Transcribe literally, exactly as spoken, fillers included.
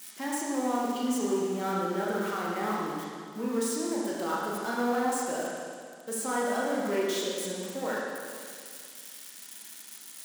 Passing along easily beyond another high mountain, we were soon at the dock of Unalaska, beside other great ships in port.